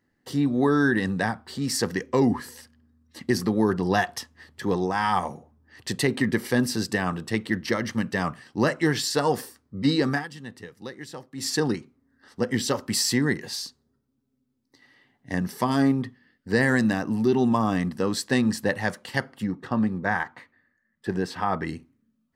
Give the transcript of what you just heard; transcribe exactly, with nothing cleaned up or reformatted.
Key word in that piece of the oath is the word let, to allow, to take your defenses down, to take your judgment down. Let yourself be imaginative. Let yourself be silly. Let yourself be serious. And find there in that little mind those things that have kept you coming back to this hobby